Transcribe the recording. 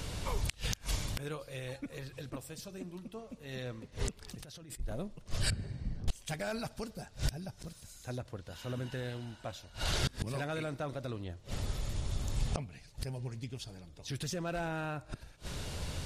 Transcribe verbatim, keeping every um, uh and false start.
Pedro, eh, el, el proceso de indulto eh, está solicitado. Está quedando en las puertas. Está en las puertas. Está en las puertas. Solamente un paso. Bueno, se le han adelantado en Cataluña. Hombre, tema político se adelantó. Si usted se llamara